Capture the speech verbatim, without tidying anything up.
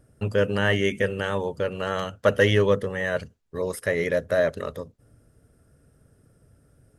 करना, ये करना, वो करना। पता ही होगा तुम्हें यार, रोज का यही रहता है अपना तो।